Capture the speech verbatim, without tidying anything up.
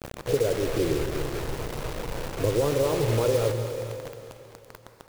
राजी कीजिए। भगवान राम हमारे